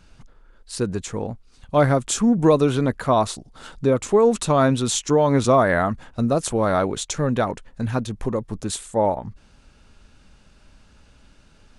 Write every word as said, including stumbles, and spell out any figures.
said the Troll. "I have two brothers in a castle. They are twelve times as strong as I am, and that's why I was turned out and had to put up with this farm."